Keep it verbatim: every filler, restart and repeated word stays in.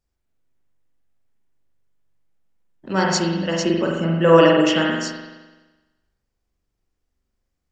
Bueno, sí, Brasil, por ejemplo, o las Guyanas.